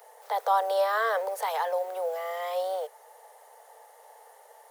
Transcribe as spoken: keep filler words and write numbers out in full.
แต่ตอนเนี้ยมึงใส่อารมณ์อยู่ไง